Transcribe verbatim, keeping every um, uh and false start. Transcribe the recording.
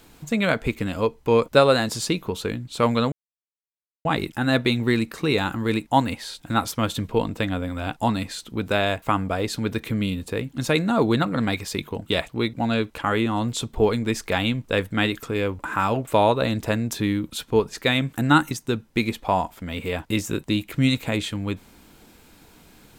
I'm thinking about picking it up, but they'll announce a sequel soon, so I'm going to wait. And they're being really clear and really honest, and that's the most important thing. I think they're honest with their fan base and with the community and say, no, we're not going to make a sequel yet. We want to carry on supporting this game. They've made it clear how far they intend to support this game, and that is the biggest part for me here, is that the communication with